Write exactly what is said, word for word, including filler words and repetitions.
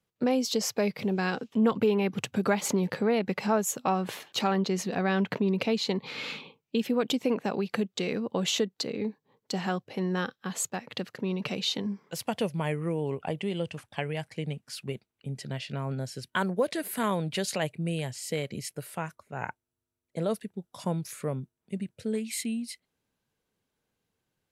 May's just spoken about not being able to progress in your career because of challenges around communication. Aoife, what do you think that we could do or should do to help in that aspect of communication? As part of my role, I do a lot of career clinics with international nurses. And what I found, just like May has said, is the fact that a lot of people come from maybe places